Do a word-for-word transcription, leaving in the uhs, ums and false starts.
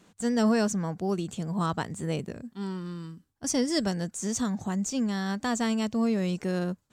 真的会有什么玻璃天花板之类的。嗯嗯，而且日本的职场环境啊，大家应该都会有一个